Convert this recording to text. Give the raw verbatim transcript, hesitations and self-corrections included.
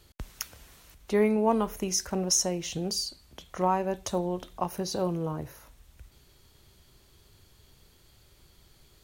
During one of these conversations, the driver told of his own life.